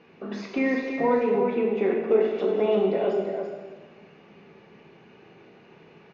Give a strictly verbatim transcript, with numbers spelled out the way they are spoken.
Obscure sporting future pushed to lame dust.